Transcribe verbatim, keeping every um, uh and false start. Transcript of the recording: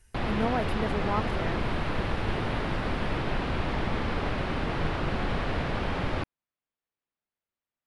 I know I can never walk there.